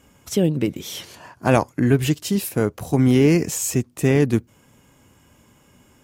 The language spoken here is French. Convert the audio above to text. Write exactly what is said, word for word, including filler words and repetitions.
sortir une B D? Alors, l'objectif premier, c'était de